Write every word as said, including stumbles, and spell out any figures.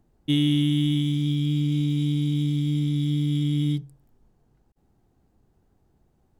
い